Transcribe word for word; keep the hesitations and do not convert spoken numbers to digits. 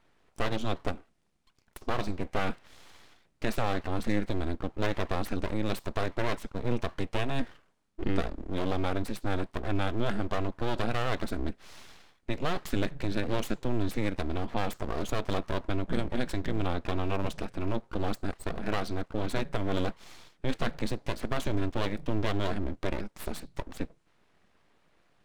täytyy sanoa, että varsinkin tämä kesäaikaan siirtyminen, kun leikataan sieltä illasta, tai periaatteessa kun ilta pitenee, mm. jollain määrin siis näin, että enää myöhempään, mutta joutuu herää aikaisemmin, niin lapsillekin se, jos se tunnin siirtäminen on haastavaa. Jos ajatellaan, että olet mennyt yhdeksänkymmentä aikana, on normaalisti lähtenyt nukkumaan, sitten herää sinne kuuden seitsemän välillä, yhtäkkiä sitten se väsyminen tuleekin tuntia myöhemmin periaatteessa. Sitten, sitten